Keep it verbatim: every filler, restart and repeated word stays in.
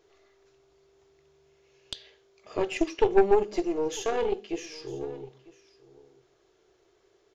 Хочу, чтобы мультик «Малышарики» шел.